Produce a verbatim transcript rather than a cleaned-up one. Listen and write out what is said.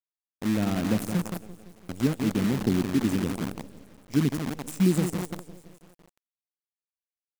La, la science vient également pour le des égarements. Je m'explique. Si les enfants